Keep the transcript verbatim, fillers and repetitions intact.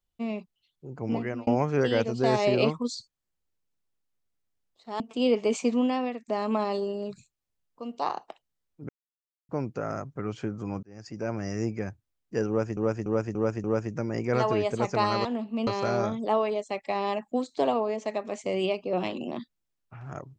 Como no es que no, si acá mentir, o estás de sea, es, decido. jus- o sea, mentir, es decir una verdad mal contada. Contada, pero si tú no tienes cita médica, ya tú la cita, tú la cita, tú la cita, tú la cita, tú la cita médica la La voy a tuviste la semana pa- sacar, no es mentir, pasada. la voy a sacar, justo la voy a sacar para ese día, qué vaina. Ajá,